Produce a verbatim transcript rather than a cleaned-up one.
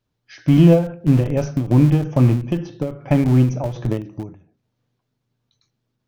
Spieler in der ersten Runde von den Pittsburgh Penguins ausgewählt wurde.